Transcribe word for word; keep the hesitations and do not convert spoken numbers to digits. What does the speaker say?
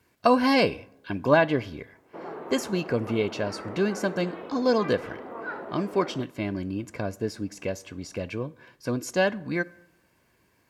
Oh hey, I'm glad you're here. This week on V H S, we're doing something a little different. Unfortunate family needs caused this week's guest to reschedule, so instead we're